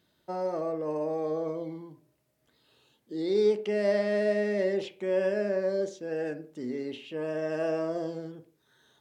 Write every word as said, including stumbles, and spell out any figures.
Ékes köszöntéssel